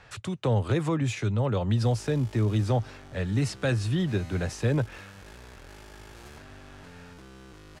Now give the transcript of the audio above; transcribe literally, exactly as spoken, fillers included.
tout en révolutionnant leur mise en scène, théorisant l'espace vide de la scène.